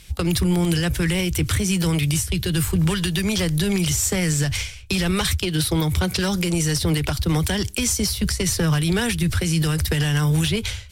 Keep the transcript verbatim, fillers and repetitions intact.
comme tout le monde l'appelait, était président du district de football de deux mille à deux mille seize. Il a marqué de son empreinte l'organisation départementale et ses successeurs, à l'image du président actuel Alain Rouget,